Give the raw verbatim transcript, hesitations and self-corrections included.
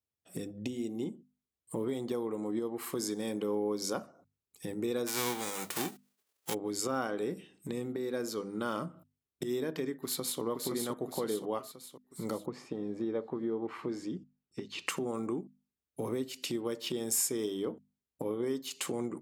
eddiini oba enjawulo mu byobufuzi n'endowooza, embeera z'obuntu, obuzaale n'embeera zonna, era teri kusosolwa kulina kukolebwa nga kusinziira ku byobufuzi, ekitundu oba ekitiibwa ky'ensi eyo oba ekitundu